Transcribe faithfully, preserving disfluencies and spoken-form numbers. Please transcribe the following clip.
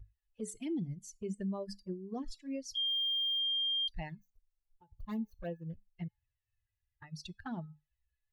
His Eminence is the most illustrious past of times present and times to come.